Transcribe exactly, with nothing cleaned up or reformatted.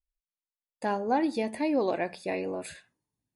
Dallar yatay olarak yayılır.